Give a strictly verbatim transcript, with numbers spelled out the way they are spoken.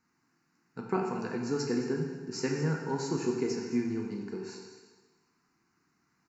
Apart from the exoskeleton, the seminar also showcased a few new vehicles.